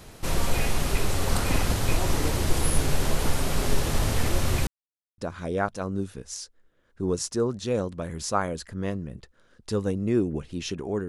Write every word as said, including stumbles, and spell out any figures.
Hayat al-Nufus, who was still jailed by her sire's commandment till they knew what he should order